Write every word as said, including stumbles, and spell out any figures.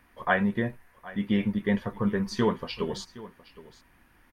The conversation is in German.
einige, die gegen die Genfer Konvention verstoßen.